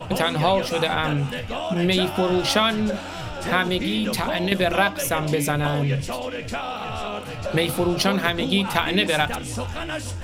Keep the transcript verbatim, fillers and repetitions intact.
تنها شده ام می فروشان همگی طعنه به رقصم بزنند. می فروشان همگی طعنه به رقص